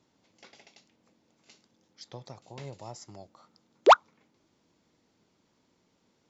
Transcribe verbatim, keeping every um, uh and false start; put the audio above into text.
что такое basmog